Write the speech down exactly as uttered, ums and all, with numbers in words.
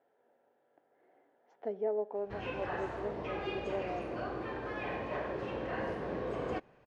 стоял около нашего двора, звонил один два раза.